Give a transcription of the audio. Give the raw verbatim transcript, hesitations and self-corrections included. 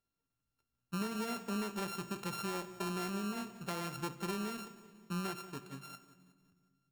No hi ha una classificació unànime de les doctrines gnòstiques.